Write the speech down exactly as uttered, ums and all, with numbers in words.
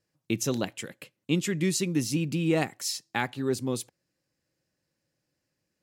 It's electric. Introducing the Z D X, Acura's most